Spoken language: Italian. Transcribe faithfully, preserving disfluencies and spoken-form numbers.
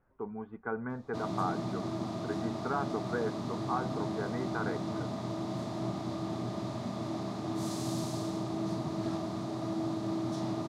musicalmente da Fangio, registrato presso Altro Pianeta Records.